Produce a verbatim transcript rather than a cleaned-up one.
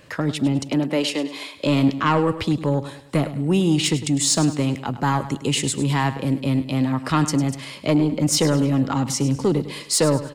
encouragement, innovation in our people, that we should do something about the issues we have in, in, in our continent, and in, in Sierra Leone obviously included. So